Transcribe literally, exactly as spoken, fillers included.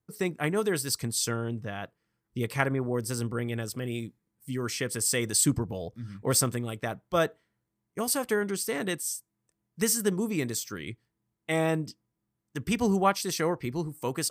think, I know there's this concern that the Academy Awards doesn't bring in as many viewerships as, say, the Super Bowl mm-hmm. or something like that. But you also have to understand it's, this is the movie industry, and the people who watch the show are people who focus